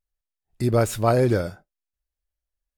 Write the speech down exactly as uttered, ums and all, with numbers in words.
Eberswalde